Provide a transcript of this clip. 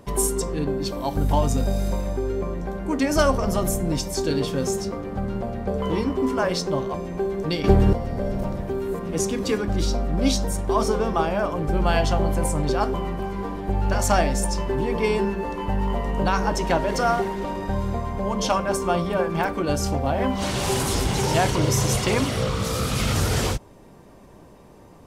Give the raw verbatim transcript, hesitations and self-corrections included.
Jetzt, ich brauche eine Pause. Gut, hier ist auch ansonsten nichts, stelle ich fest. Hier hinten vielleicht noch. Nee. Es gibt hier wirklich nichts außer Wirrmeier und Wirrmeier schauen wir uns jetzt noch nicht an. Das heißt, wir gehen nach Attika-Beta und schauen erstmal hier im Herkules vorbei. Herkules-System.